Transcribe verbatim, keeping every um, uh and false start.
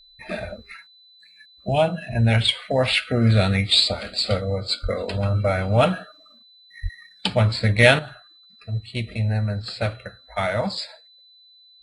have one, and there's four screws on each side. So let's go one by one. Once again, I'm keeping them in separate piles.